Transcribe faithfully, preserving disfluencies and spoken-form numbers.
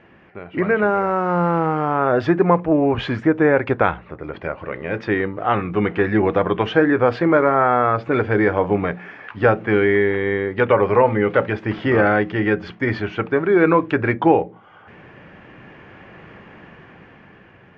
Ναι, είναι ένα ζήτημα που συζητιέται αρκετά τα τελευταία χρόνια. Έτσι. Αν δούμε και λίγο τα πρωτοσέλιδα, σήμερα στην Ελευθερία θα δούμε για το, για το αεροδρόμιο κάποια στοιχεία yeah. και για τις πτήσεις του Σεπτεμβρίου, ενώ κεντρικό